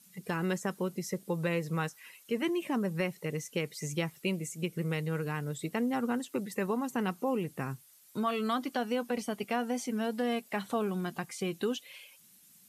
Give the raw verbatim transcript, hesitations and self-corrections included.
μέσα από τις εκπομπές μας και δεν είχαμε δεύτερες σκέψεις για αυτήν τη συγκεκριμένη οργάνωση. Ήταν μια οργάνωση που εμπιστευόμασταν απόλυτα. Μόλον ότι τα δύο περιστατικά δεν συνδέονται καθόλου μεταξύ τους.